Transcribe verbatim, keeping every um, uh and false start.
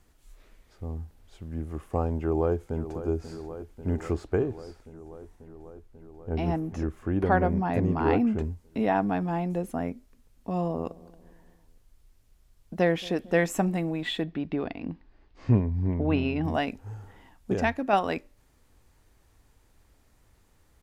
So, so you've refined your life into your life, this life, neutral space. And, and your, your freedom part of my mind, direction. yeah, my mind is like, well, there should there's something we should be doing. we like we yeah. talk about like